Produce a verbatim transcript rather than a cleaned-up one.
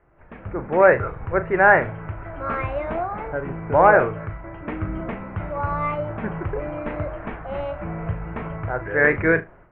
Good boy. What's your name? Miles. How do you spell Miles. Y E S. That's very good.